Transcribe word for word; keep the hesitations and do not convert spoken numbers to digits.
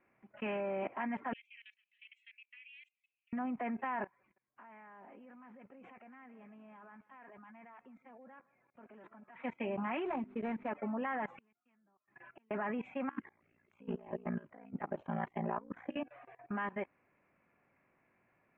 que han establecido las autoridades sanitarias, no intentar uh, ir más deprisa que nadie ni avanzar de manera insegura, porque los contagios siguen ahí, la incidencia acumulada sigue siendo elevadísima, sigue habiendo treinta personas en la U C I, más de